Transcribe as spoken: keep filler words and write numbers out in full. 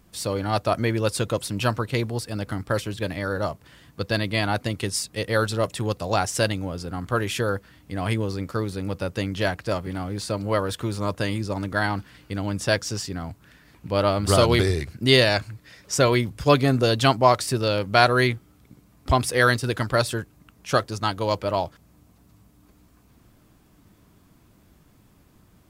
So, you know, I thought maybe let's hook up some jumper cables and the compressor is going to air it up. But then again, I think it's it airs it up to what the last setting was, and I'm pretty sure, you know, he wasn't cruising with that thing jacked up. You know, he's some whoever's cruising that thing, he's on the ground, you know, in Texas, you know. But um, so we big. yeah, so we plug in the jump box to the battery, pumps air into the compressor, truck does not go up at all.